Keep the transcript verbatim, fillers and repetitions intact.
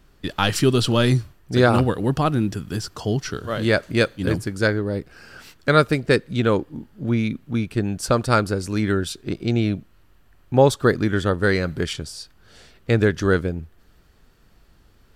I feel this way. It's yeah. Like, no, we're, we're bought into this culture. Right. Yep. Yep. You know? That's exactly right. And I think that, you know, we, we can sometimes as leaders, any, most great leaders are very ambitious and they're driven.